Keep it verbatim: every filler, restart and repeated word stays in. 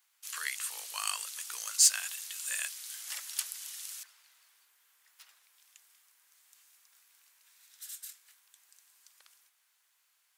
Prayed for a while, let me go inside and do that.